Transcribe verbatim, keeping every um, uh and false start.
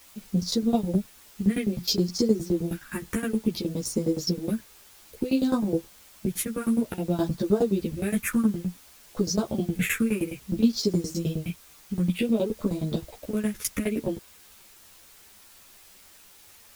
Nikibaho nari nikikirizibwa hatari okugyemeserezibwa kwihaho nikibaho abantu babiri bacwamu kuza omu bushwere biikiriziine buryo barikwenda kukora kitari omu